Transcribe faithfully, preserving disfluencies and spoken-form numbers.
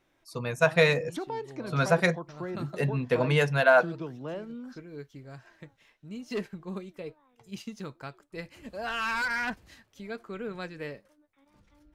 Su mensaje, su mensaje, entre comillas, no era... 来る気がにじゅうご以下以上確定。ああ気が狂うマジで。